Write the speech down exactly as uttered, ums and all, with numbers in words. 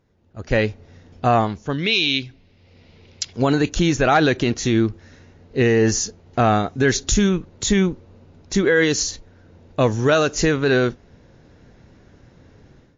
Okay? Um, for me, one of the keys that I look into is uh, there's two two two areas of relative